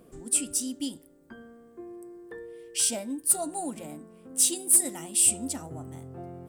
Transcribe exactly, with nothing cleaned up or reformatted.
不去疾病。神做牧人，亲自来寻找我们，